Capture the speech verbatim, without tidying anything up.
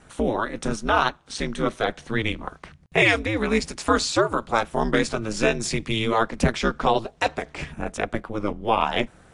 for it does not seem to affect three D Mark. A M D released its first server platform based on the Zen C P U architecture called EPYC. That's EPYC with a Y.